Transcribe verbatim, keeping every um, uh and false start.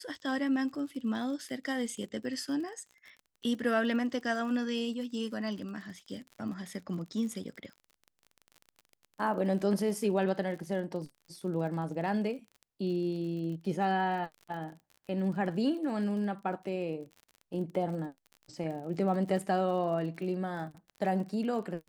Hasta ahora me han confirmado cerca de siete personas y probablemente cada uno de ellos llegue con alguien más, así que vamos a hacer como quince, yo creo. Ah, bueno, entonces igual va a tener que ser entonces un lugar más grande y quizá ah, en un jardín o en una parte interna. O sea, últimamente ha estado el clima tranquilo, ¿crees